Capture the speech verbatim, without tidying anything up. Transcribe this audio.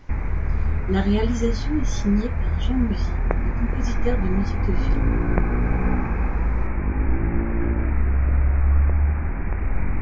La réalisation est signée par Jean Musy, le compositeur de musique de film.